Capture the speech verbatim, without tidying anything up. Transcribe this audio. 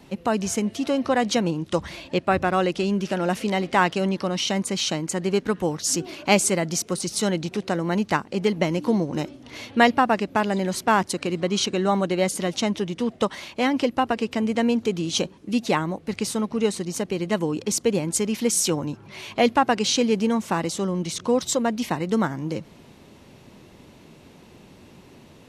E poi di sentito incoraggiamento, e poi parole che indicano la finalità che ogni conoscenza e scienza deve proporsi, essere a disposizione di tutta l'umanità e del bene comune. Ma il Papa che parla nello spazio e che ribadisce che l'uomo deve essere al centro di tutto è anche il Papa che candidamente dice: vi chiamo perché sono curioso di sapere da voi esperienze e riflessioni. È il Papa che sceglie di non fare solo un discorso ma di fare domande.